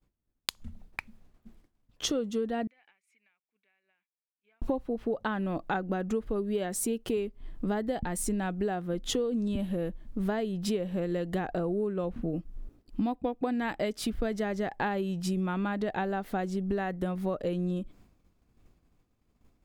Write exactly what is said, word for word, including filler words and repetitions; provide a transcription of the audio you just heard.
Tso dzo ɖa ɖe asi nakudala, yaƒoƒoƒo anɔ agbadroƒe wuiasieke va de asi na blaeve tso nyiehe va yi dziehe le ga ewo lɔƒo. Mɔkpɔkpɔ na etsi ƒe dzadza ayi dzi mama ɖe alafadzi blaade-vɔ-enyi.